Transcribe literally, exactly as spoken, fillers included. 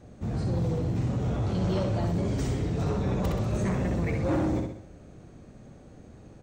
So இங்கே உட்காந்து சாப்பிட போகிறேன்.